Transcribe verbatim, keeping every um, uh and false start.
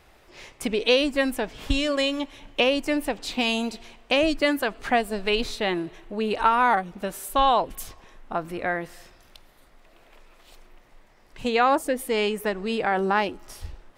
to be agents of healing, agents of change, agents of preservation. We are the salt of the earth. He also says that we are light